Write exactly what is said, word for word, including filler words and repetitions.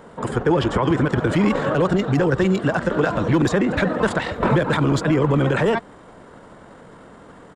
في التواجد في عضويه المكتب التنفيذي الوطني بدورتين لا اكثر ولا اقل. اليوم الرسالي تحب تفتح باب تحمل المسؤوليه ربما مدى الحياه.